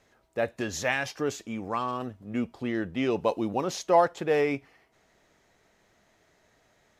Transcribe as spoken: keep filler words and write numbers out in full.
that disastrous Iran nuclear deal. But we want to start today